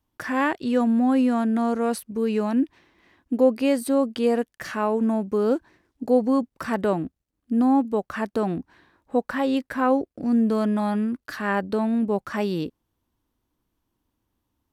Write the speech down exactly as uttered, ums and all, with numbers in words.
खा-यमयनरसबोयन गगेजगेरखावनबो गबोबखादं न बखादं हखायिखाव उन्दननखादंबखायि।